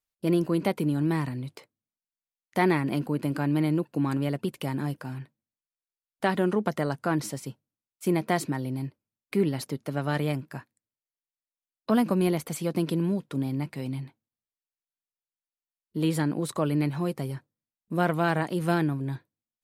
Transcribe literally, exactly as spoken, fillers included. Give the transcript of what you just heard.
ja niin kuin tätini on määrännyt. Tänään en kuitenkaan mene nukkumaan vielä pitkään aikaan. Tahdon rupatella kanssasi, sinä täsmällinen, kyllästyttävä Varjenka. Olenko mielestäsi jotenkin muuttuneen näköinen? Lisan uskollinen hoitaja, Varvara Ivanovna,